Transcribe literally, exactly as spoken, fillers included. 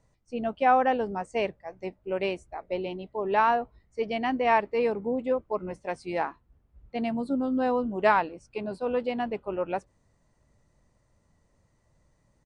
sino que ahora los más cerca, de Floresta, Belén y Poblado, se llenan de arte y orgullo por nuestra ciudad. Tenemos unos nuevos murales que no solo llenan de color las